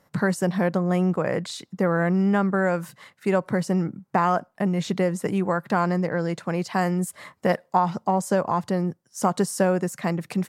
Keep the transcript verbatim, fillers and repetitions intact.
personhood language. There were a number of fetal person ballot initiatives that you worked on in the early twenty tens that also often sought to sow this kind of confusion